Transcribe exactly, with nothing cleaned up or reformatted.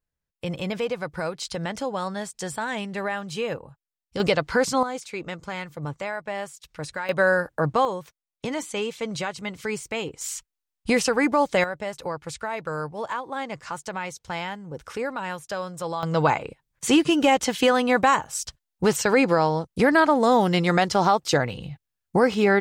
an innovative approach to mental wellness designed around you. You'll get a personalized treatment plan from a therapist, prescriber, or both in a safe and judgment-free space. Your Cerebral therapist or prescriber will outline a customized plan with clear milestones along the way, so you can get to feeling your best. With Cerebral, you're not alone in your mental health journey. We're here